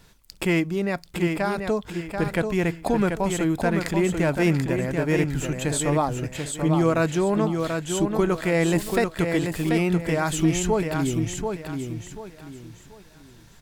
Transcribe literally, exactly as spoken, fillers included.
che viene applicato, che viene applicato per capire come per posso capire aiutare come il cliente a vendere, ad avere più successo a valle. Quindi io ragiono, io ragiono su quello che è l'effetto che il cliente ha sui suoi clienti.